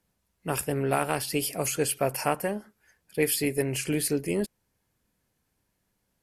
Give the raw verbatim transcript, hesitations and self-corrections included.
Nachdem Lara sich ausgespart hatte, rief sie den Schlüsseldienst